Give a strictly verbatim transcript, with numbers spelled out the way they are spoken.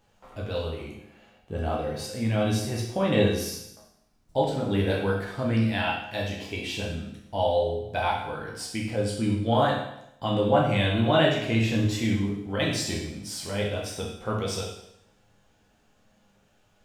ability than others. You know, and his, his point is ultimately that we're coming at education all backwards, because we want, on the one hand, we want education to rank students, right? That's the purpose of